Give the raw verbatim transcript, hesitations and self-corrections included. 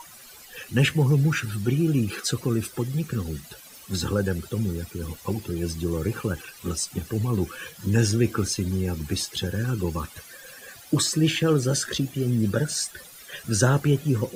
Než mohl muž v brýlích cokoliv podniknout, vzhledem k tomu, jak jeho auto jezdilo rychle, vlastně pomalu, nezvykl si nijak bystře reagovat, uslyšel zaskřípění brzd, v zápětí ho